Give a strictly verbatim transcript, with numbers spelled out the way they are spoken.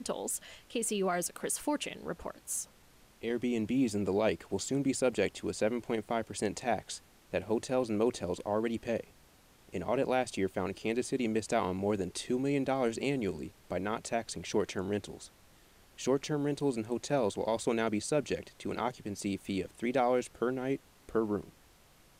rentals. K C U R's Chris Fortune reports. Airbnbs and the like will soon be subject to a seven point five percent tax that hotels and motels already pay. An audit last year found Kansas City missed out on more than two million dollars annually by not taxing short-term rentals. Short-term rentals and hotels will also now be subject to an occupancy fee of three dollars per night per room.